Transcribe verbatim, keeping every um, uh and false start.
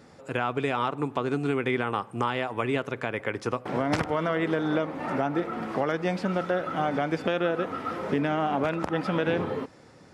രാവിലെ ആറിനും പതിനൊന്നിനും ഇടയിലാണ് നായ വഴിയാത്രക്കാരെ കടിച്ചത്. അങ്ങനെ പോകുന്ന വഴിയിലെല്ലാം ഗാന്ധി കോളേജ് ജംഗ്ഷൻ തൊട്ട് ഗാന്ധി സ്ക്വയർ വരെ, പിന്നെ അവൻ ജംഗ്ഷൻ വരെയും